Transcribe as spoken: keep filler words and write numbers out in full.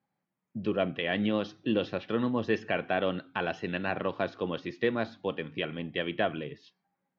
Durante años, los astrónomos descartaron a las enanas rojas como sistemas potencialmente habitables.